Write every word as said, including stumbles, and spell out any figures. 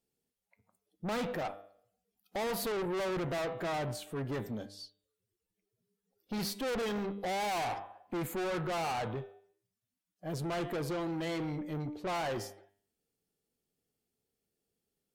Micah also wrote about God's forgiveness. He stood in awe before God, as Micah's own name implies.